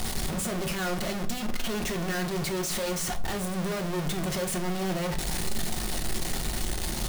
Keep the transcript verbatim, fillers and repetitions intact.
said the Count, and deep hatred mounted to his face as the blood would to the face of any other.